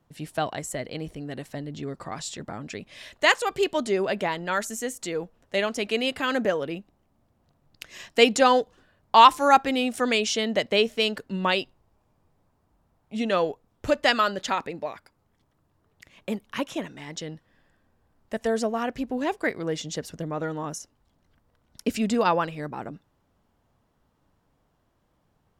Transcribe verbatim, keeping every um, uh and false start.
if you felt I said anything that offended you or crossed your boundary. That's what people do. Again, narcissists do. They don't take any accountability. They don't offer up any information that they think might, you know, put them on the chopping block. And I can't imagine that there's a lot of people who have great relationships with their mother-in-laws. If you do, I want to hear about them.